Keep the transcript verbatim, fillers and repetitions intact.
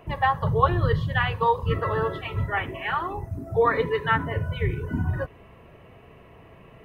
About the oil is, should I go get the oil changed right now, or is it not that serious?